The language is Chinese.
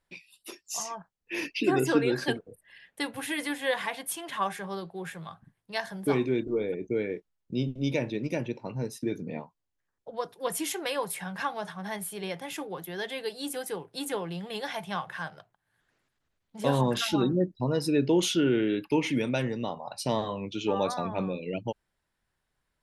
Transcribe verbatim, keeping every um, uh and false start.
哦，是的，是的，是的。对，不是就是还是清朝时候的故事吗？应该很早。对对对对，你你感觉你感觉唐探系列怎么样？我我其实没有全看过《唐探》系列，但是我觉得这个一九九一九零零还挺好看的。你觉得好嗯，是的，因看吗？为唐探系列都是都是原班人马嘛，像就是王宝强他们，哦然后